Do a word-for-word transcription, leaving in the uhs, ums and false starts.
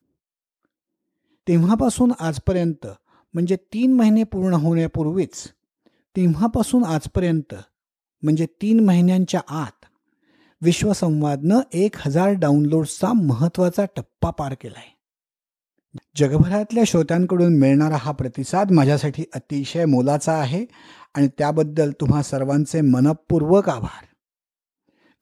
तेव्हापासून आजपर्यंत म्हणजे तीन महिने पूर्ण होण्यापूर्वीच तेव्हापासून आजपर्यंत म्हणजे तीन महिन्यांच्या आत विश्वसंवादनं एक हजार डाउनलोड्सचा महत्त्वाचा टप्पा पार केला आहे. जगभरातल्या श्रोत्यांकडून मिळणारा हा प्रतिसाद माझ्यासाठी अतिशय मोलाचा आहे आणि त्याबद्दल तुम्हा सर्वांचे मनःपूर्वक आभार.